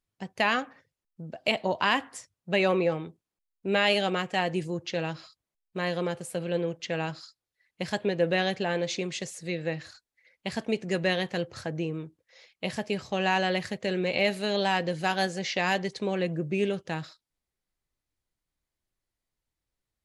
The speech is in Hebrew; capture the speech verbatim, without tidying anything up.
אתה או את ביום יום. מהי רמת האדיבות שלך? מהי רמת הסבלנות שלך? איך את מדברת לאנשים שסביבך? איך את מתגברת על פחדים? איך את יכולה ללכת אל מעבר לדבר הזה שעד אתמול הגביל אותך?